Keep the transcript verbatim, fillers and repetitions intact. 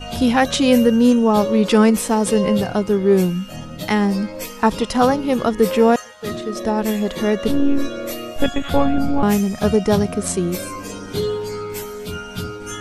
Heihachi in the meanwhile rejoined Sazan in the other room, and, after telling him of the joy with which his daughter had heard the news, put before him wine and other delicacies.